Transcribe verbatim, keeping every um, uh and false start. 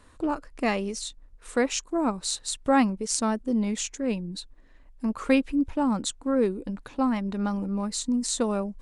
Gluck gazed. Fresh grass sprang beside the new streams, and creeping plants grew and climbed among the moistening soil.